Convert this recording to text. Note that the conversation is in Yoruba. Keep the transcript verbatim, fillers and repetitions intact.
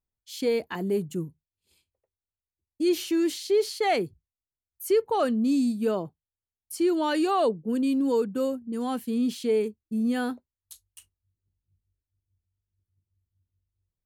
ṣe àlejò. Iṣu ṣíṣè tí kò ní iyọ̀ tí wọn yóò gún nínú odó ni wọ́n fi ń ṣe iyán.